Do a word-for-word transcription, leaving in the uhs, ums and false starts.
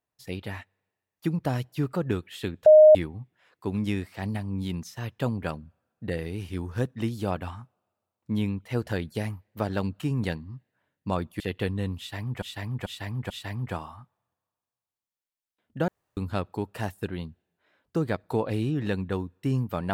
xảy ra, chúng ta chưa có được sự thấu hiểu cũng như khả năng nhìn xa trông rộng để hiểu hết lý do đó. Nhưng theo thời gian và lòng kiên nhẫn, mọi chuyện sẽ trở nên sáng rõ, sáng rõ, sáng rõ, sáng rõ. Đó là trường hợp của Catherine. Tôi gặp cô ấy lần đầu tiên vào năm